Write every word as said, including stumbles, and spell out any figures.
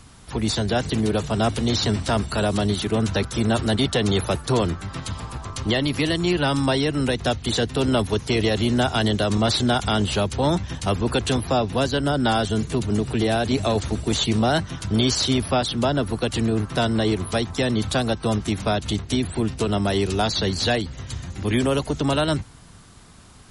Polisan-jaty miola fanampiny sy mitamboka karaman'izy ireo amin'ny takina nandritra ny efataona. Ny any ivelany rano mahery no iray tapitrisa taona voatery arina any an-dranomasina any Japon avokatry ny fahavoazana nahazo ny tobo nokleary ao Fukushima. Nisy fahasimbana avokatry ny orotanina hery-vaika nitranga tao amin'ity fahatry ity folo taona mahery lasa izay. Borino ara koto malala